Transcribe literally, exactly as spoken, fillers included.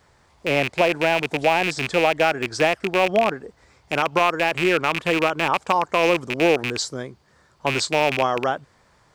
and played around with the windings until I got it exactly where I wanted it. And I brought it out here, and I'm going to tell you right now, I've talked all over the world on this thing, on this lawn wire right